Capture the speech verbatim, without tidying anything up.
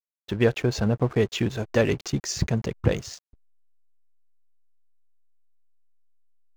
the virtuous and appropriate use of dialectics can take place.